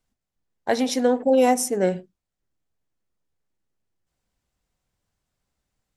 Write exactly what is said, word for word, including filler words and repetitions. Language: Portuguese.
A gente não conhece, né?